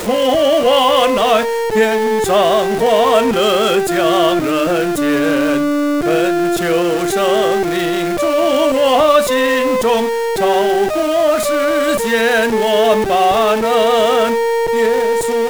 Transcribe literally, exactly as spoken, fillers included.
苦万来，天上欢乐降人间。恳求圣灵住我心中，超过世间万般恩。耶稣